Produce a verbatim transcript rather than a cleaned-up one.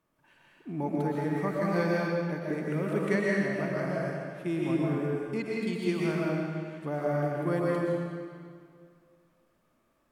Một thời điểm khó khăn hơn, đặc biệt đối với các nhà bán lẻ khi mọi người ít chi tiêu hơn, và đừng quên